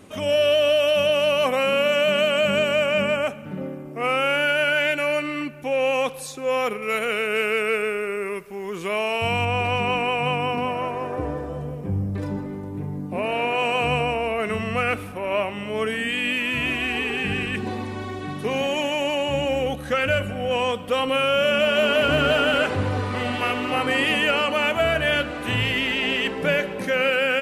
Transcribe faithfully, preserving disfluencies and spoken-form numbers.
Mamma mia, ma